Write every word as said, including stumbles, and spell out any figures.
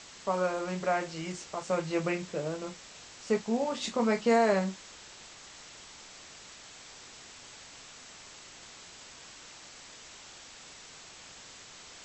para lembrar disso, passar o dia brincando. Você curte? Como é que é?